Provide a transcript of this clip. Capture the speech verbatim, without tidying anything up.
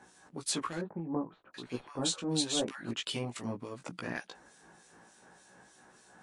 What surprised me most was the sparkling light which came from above the bed.